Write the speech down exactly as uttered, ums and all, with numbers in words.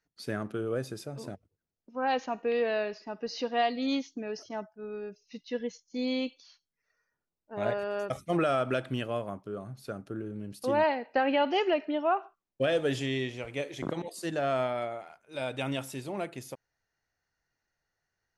C'est un peu, ouais, c'est ça. C'est Oh, un- ouais, c'est un peu, euh, c'est un peu surréaliste, mais aussi un peu futuristique. ouais. Euh, Ça ressemble à Black Mirror un peu, hein. C'est un peu le même style. ouais, t'as regardé Black Mirror? Ouais, bah, j'ai j'ai rega- j'ai commencé la, la dernière saison là qui est sortie.